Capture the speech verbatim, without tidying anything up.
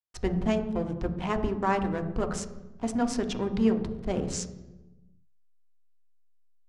has been thankful that the happy writer of books has no such ordeal to face.